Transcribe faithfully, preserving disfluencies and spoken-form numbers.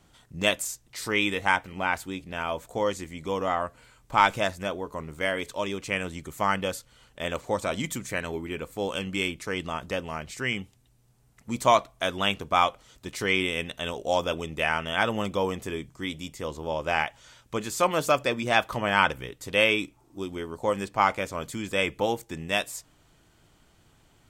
Nets trade that happened last week. Now, of course, if you go to our podcast network on the various audio channels, you can find us. And, of course, our YouTube channel where we did a full N B A trade line, deadline stream. We talked at length about the trade and, and all that went down. And I don't want to go into the great details of all that. But just some of the stuff that we have coming out of it. Today, we're recording this podcast on a Tuesday. Both the Nets